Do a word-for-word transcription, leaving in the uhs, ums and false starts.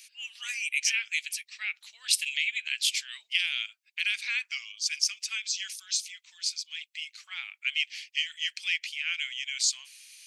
Well, right, exactly. If it's a crap course, then maybe that's true. Yeah, and I've had those, and sometimes your first few courses might be crap. I mean, you you play piano, you know song